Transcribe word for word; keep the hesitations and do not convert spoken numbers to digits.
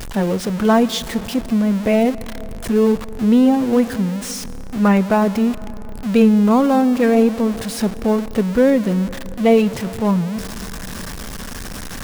I was obliged to keep my bed through mere weakness, my body being no longer able to support the burden laid upon me.